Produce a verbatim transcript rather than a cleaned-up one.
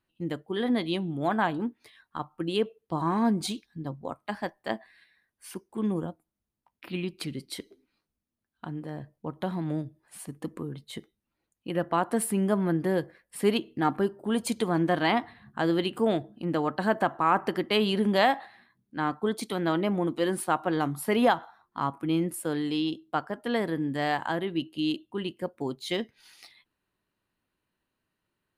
இந்த குள்ளநரியும், மோனாயும் அப்படியே பாஞ்சு அந்த ஒட்டகத்த சுக்குநூறா கிழிச்சிடுச்சு. அந்த ஒட்டகமும் செத்து போயிடுச்சு. இத பார்த்த சிங்கம் வந்து, "சரி நான் போய் குளிச்சுட்டு வந்துடுறேன். அது வரைக்கும் இந்த ஒட்டகத்த பார்த்துக்கிட்டே இருங்க. நான் குளிச்சுட்டு வந்த உடனே மூணு பேரும் சாப்பிடலாம். சரியா?" அப்படின்னு சொல்லி பக்கத்துல இருந்த அருவிக்கு குளிக்க போச்சு.